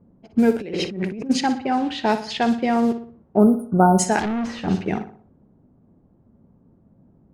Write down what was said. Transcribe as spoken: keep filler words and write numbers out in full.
Möglich mit Wiesenchampignon, Schafschampignon und weißer Anis-Champignon.